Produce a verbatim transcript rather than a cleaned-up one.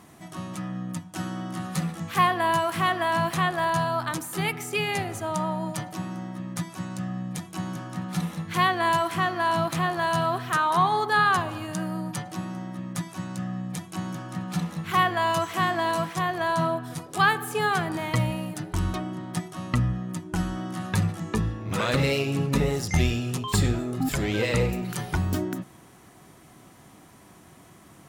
Hello, hello, hello, I'm six years old. Hello, hello, hello, how old are you? Hello, hello, hello, what's your name? My name is B two three A.